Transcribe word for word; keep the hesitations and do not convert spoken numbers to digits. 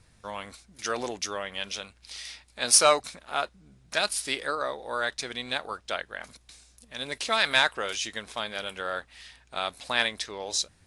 drawing, a little drawing engine. And so uh, that's the arrow or activity network diagram. And in the Q I macros, you can find that under our uh, planning tools.